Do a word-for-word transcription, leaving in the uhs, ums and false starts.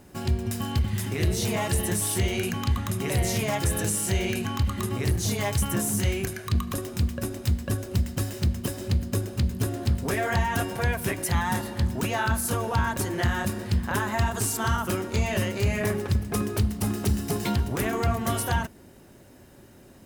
Isn't she ecstasy? Isn't she ecstasy? Isn't she ecstasy? We're at a perfect height. We are so wide tonight. I have a smile from ear to ear. We're almost out.